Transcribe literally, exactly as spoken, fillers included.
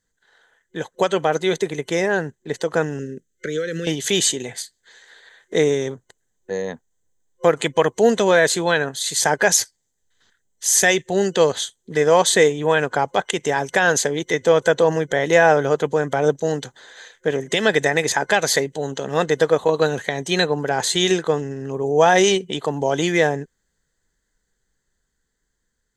Los cuatro partidos este que le quedan les tocan rivales muy difíciles. Eh, Eh, Porque por puntos voy a decir, bueno, si sacas seis puntos de doce y bueno, capaz que te alcanza, ¿viste? Todo está todo muy peleado, los otros pueden perder puntos. Pero el tema es que tenés que sacar seis puntos, ¿no? Te toca jugar con Argentina, con Brasil, con Uruguay y con Bolivia.